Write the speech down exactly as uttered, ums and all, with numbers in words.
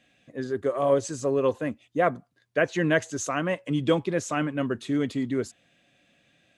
Is it go, oh, it's just a little thing. Yeah, but that's your next assignment, and you don't get assignment number two until you do a